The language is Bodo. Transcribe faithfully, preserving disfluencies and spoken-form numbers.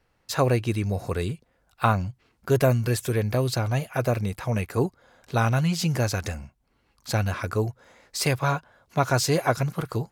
सावरायगिरि महरै, आं गोदान रेस्टुरेन्टाव जानाय आदारनि थावनायखौ लानानै जिंगा जादों। जानो हागौ शेफआ माखासे आगानफोरखौ